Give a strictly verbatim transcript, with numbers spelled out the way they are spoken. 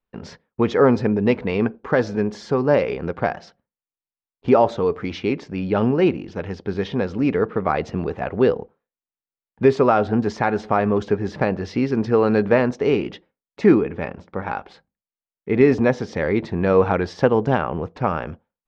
which earns him the nickname President Soleil in the press. He also appreciates the young ladies that his position as leader provides him with at will. This allows him to satisfy most of his fantasies until an advanced age, too advanced perhaps. It is necessary to know how to settle down with time.